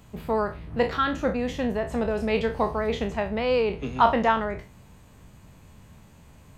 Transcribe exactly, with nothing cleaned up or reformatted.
for the contributions that some of those major corporations have made mm-hmm. up and down our